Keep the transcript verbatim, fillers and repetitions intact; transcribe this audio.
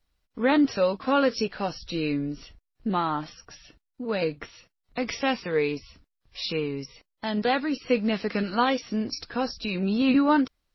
rental quality costumes, masks, wigs, accessories, shoes, and every significant licensed costume you want.